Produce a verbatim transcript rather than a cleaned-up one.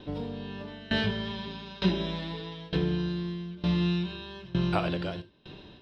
Haalagaan.